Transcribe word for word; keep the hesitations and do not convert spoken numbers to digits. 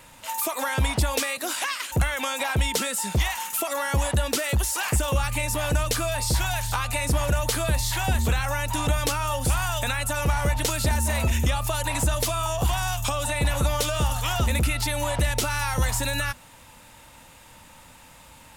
Fuck around, meet your maker. Everyone got me busy. Fuck around with them papers, so I can't smoke no kush. I can't smoke no kush, but I run through them hoes. And I ain't talking about Reggie Bush. I say, y'all fuck niggas so full. Hoes ain't never gonna look in the kitchen with that Pyrex and the night.